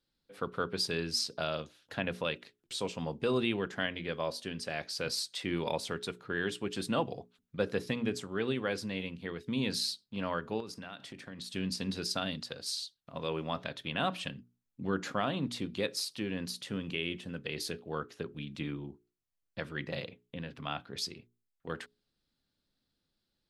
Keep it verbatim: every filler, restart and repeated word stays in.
For purposes of kind of like social mobility, we're trying to give all students access to all sorts of careers, which is noble. But the thing that's really resonating here with me is, you know, our goal is not to turn students into scientists, although we want that to be an option. We're trying to get students to engage in the basic work that we do every day in a democracy. We're